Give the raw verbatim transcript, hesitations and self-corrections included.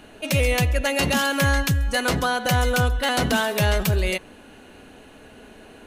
ಹಾಕಿದಂಗ ಗಾನ ಜನಪದ ಲೋಕದಾಗ ಹೊಲೆ